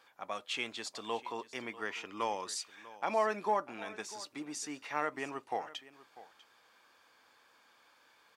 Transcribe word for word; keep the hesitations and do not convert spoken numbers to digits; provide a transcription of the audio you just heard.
about changes to local immigration laws. I'm Warren Gordon, and this is B B C Caribbean Report.